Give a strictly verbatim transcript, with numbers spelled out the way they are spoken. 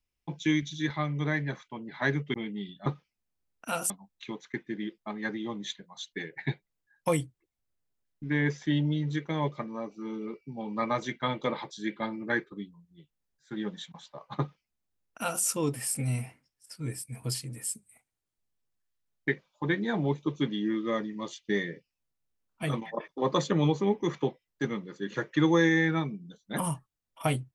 じゅういちじはんぐらいには布団に入るというふうにああの気をつけてるあのやるようにしてまして。はい。で、睡眠時間は必ずもうななじかんからはちじかんぐらい取るようにするようにしました。あ、そうですね。そうですね。欲しいですね。で、これにはもう一つ理由がありまして、はい。あの私、ものすごく太ってるんですよ。ひゃっキロ超えなんですね。あ、はい。